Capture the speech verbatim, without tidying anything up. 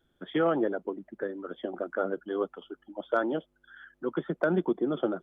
y a la política de inversión que acá desplegó estos últimos años, lo que se están discutiendo son las